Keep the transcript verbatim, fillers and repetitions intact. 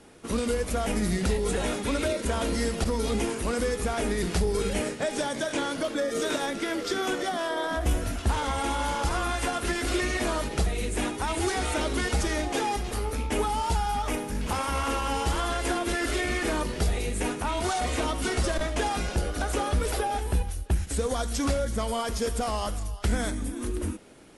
Wanna better be good, wanna better give good, wanna better live good. Hey, Jaja now go bless you like him should, yeah. Ah, that be clean up, and ways have been changed up. Whoa, ah, that be clean up, and ways have been changed up. That's what we say. So watch your words and watch your thoughts.